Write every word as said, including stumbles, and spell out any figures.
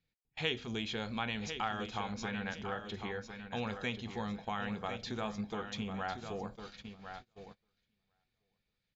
Hey Felicia, my name is hey, Ira Felicia. Thomas, Internet Ira Director Thomas, here. Internet I want to thank you for inquiring about a two thousand thirteen RAV four.